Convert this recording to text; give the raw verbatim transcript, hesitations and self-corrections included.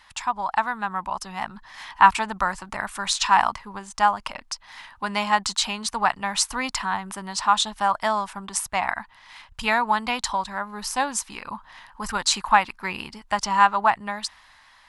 trouble ever memorable to him after the birth of their first child, who was delicate, when they had to change the wet nurse three times and Natasha fell ill from despair. Pierre one day told her of Rousseau's view, with which he quite agreed, that to have a wet nurse